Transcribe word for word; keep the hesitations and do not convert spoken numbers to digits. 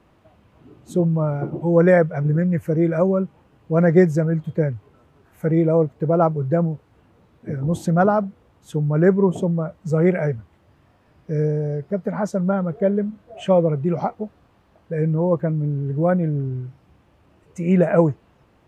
ثم هو لعب قبل مني الفريق الاول وانا جيت زميلته تاني. الفريق الاول كنت بلعب قدامه نص ملعب ثم ليبرو ثم ظهير ايمن. آه كابتن حسن مهما اتكلم مش هقدر اديله حقه، لان هو كان من الاجوان الثقيله قوي